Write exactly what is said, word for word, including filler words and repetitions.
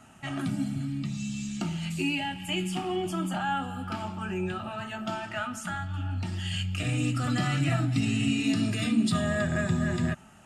日子匆匆走過，半年我也怕減薪，幾個那樣變緊張。